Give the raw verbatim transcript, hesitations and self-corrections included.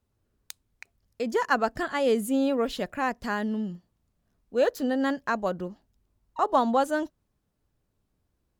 Agya Abakan ayɛ dzinn rehwɛ krataa no mu. Watu ne nan abɔ do. Ɔbɔ mbɔdzen.